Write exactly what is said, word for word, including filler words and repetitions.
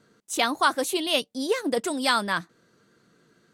强化和训练一样的重要呢。